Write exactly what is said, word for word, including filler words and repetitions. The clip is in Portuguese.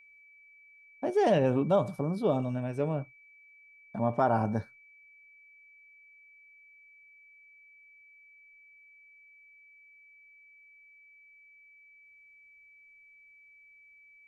Mas é, eu- não, tô falando zoando, né? Mas é uma, é uma parada.